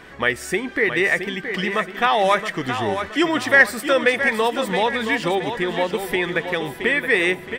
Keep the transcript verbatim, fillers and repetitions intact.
mas sem perder mas sem aquele perder clima aquele caótico clima do jogo. Caótico e o Multiversus também tem novos modos de jogo. Tem o modo Fenda, que é um P V E